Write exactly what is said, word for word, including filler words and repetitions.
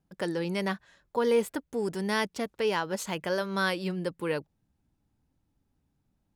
ꯀ ꯂꯣꯏꯅꯅ ꯀꯣꯂꯦꯖꯗ ꯄꯨꯗꯨꯅ ꯆꯠꯄ ꯌꯥꯕ ꯁꯥꯏꯀꯜ ꯑꯃ ꯌꯨꯝꯗ ꯄꯨꯔꯛ